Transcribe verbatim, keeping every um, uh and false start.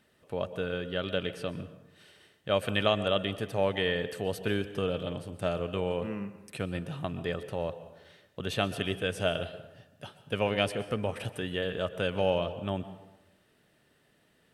på att det gällde liksom, ja, för Nylander hade inte tagit två sprutor eller något sånt här och då mm. kunde inte han delta. Och det känns ju lite så här, det var väl ganska uppenbart att det, att det var någon